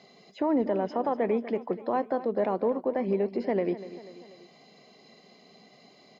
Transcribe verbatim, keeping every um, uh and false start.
Sanktsioonidele sadade riiklikult toetatud eraturgude hiljutise levik.